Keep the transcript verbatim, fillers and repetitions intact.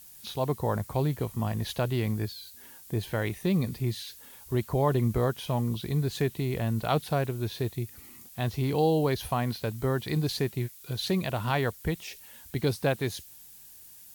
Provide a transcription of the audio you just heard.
Slobberkorn, a colleague of mine, is studying this this very thing, and he's recording bird songs in the city and outside of the city, and he always finds that birds in the city uh, sing at a higher pitch, because that is